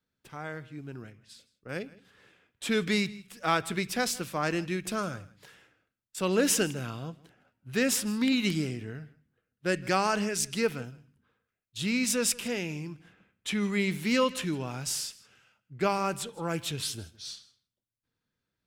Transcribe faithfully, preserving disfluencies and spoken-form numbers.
Entire human race, right? To be, uh, to be testified in due time. So listen now, this mediator that God has given, Jesus came to reveal to us God's righteousness.